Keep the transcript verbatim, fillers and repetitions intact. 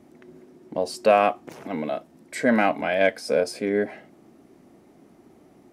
I'll stop. I'm going to trim out my excess here.